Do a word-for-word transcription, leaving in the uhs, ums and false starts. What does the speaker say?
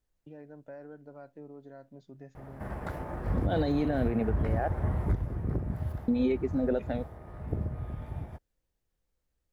या एकदम पैर वैर दबाते हो रोज रात में सोते समय? ना ना ये ना अभी नहीं बदले यार, ये किसने गलत फहमी